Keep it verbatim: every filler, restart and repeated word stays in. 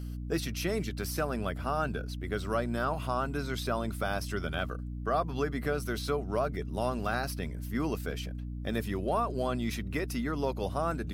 They should change it to selling like Hondas, because right now Hondas are selling faster than ever. Probably because they're so rugged, long-lasting, and fuel-efficient. And if you want one, you should get to your local Honda